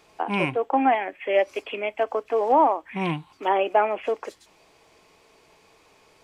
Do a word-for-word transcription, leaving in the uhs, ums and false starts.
うん、男がそうやって決めたことを、うん、毎晩遅く